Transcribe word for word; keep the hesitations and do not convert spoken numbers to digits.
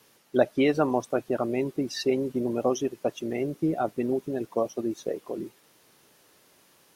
La chiesa mostra chiaramente i segni di numerosi rifacimenti avvenuti nel corso dei secoli.